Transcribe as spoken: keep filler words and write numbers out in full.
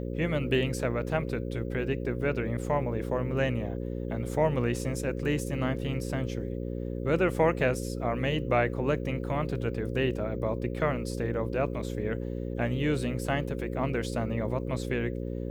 Human beings have attempted to predict the weather informally for millennia, and formally since at least the nineteenth century. Weather forecasts are made by collecting quantitative data about the current state of the atmosphere and using scientific understanding of atmospheric